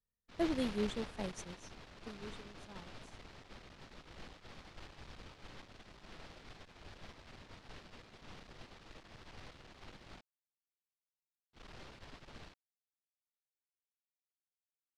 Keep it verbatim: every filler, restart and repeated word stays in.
Who were the usual faces, the usual sights?